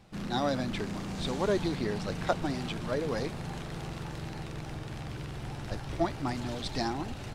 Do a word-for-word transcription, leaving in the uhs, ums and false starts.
Now I've entered one. So what I do here is I cut my engine right away. I point my nose down